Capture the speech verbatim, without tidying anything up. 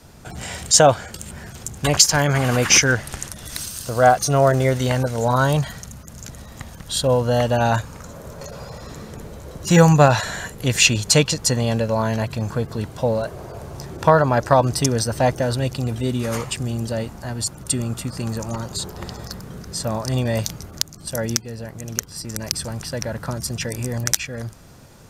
So next time I'm going to make sure the rat's nowhere near the end of the line, so that uh, Thiumba, if she takes it to the end of the line, I can quickly pull it. Part of my problem too is the fact that I was making a video, which means I, I was doing two things at once. So anyway, sorry you guys aren't going to get to see the next one because I got to concentrate here and make sure I'm